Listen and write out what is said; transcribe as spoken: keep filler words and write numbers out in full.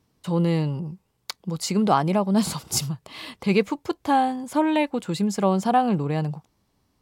저는 뭐 지금도 아니라고는 할 수 없지만 되게 풋풋한 설레고 조심스러운 사랑을 노래하는 곡